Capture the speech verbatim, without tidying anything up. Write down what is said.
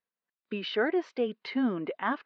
Be sure to stay tuned after